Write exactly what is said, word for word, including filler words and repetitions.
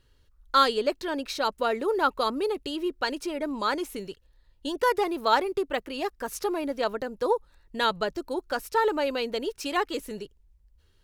ఆ electronic shop వాళ్ళు నాకు అమ్మిన టీవీ పనిచేయడం మానేసింది, ఇంకా దాని వారంటీ ప్రక్రియ కష్టమైనది అవటంతో నా బతుకు కష్టాలమయమైందని చిరాకేసింది.